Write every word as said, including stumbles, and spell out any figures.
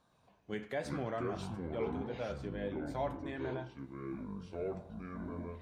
Võid Käsmu rannast jalutada edasi veel Saartniemele.